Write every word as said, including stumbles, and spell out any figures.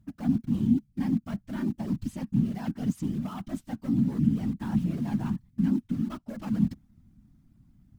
Company ನನ್ನ ಪತ್ರನ ತಲುಪಿಸಕ್ ನಿರಾಕರಿಸಿ ವಾಪಸ್ ತಕೊಂಡ್ ಹೋಗಿ ಅಂತ ಹೇಳಿದಾಗ ನಂಗೆ ತುಂಬಾ ಕೋಪ ಬಂತು.